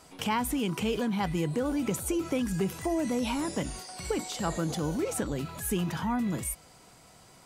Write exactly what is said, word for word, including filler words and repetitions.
Cassie and Caitlin have the ability to see things before they happen, which up until recently seemed harmless.